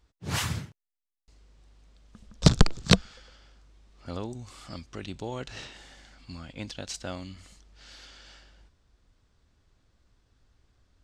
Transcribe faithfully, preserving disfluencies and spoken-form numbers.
Hello, I'm pretty bored. My internet's down.